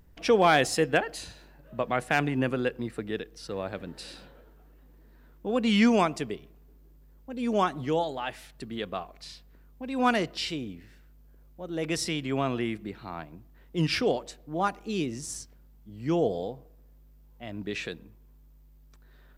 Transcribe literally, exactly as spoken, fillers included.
Not sure why I said that, but my family never let me forget it, so I haven't. Well, what do you want to be? What do you want your life to be about? What do you want to achieve? What legacy do you want to leave behind? In short, what is your ambition?